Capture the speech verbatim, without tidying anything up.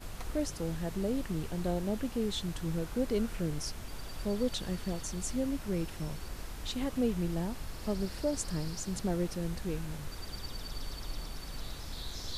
Crystal had laid me under an obligation to her good influence, for which I felt sincerely grateful. She had made me laugh for the first time since my return to England.